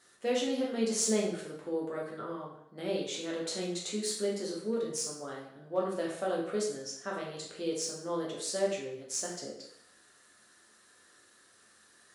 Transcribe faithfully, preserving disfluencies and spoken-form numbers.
Virginie had made a sling for the poor broken arm. Nay, she had obtained two splinters of wood in some way, and one of their fellow prisoners, having, it appeared, some knowledge of surgery, had set it.